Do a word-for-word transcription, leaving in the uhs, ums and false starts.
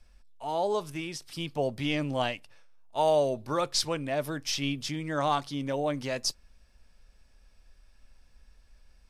all of these people being like, oh, Brooks would never cheat, junior hockey, no one gets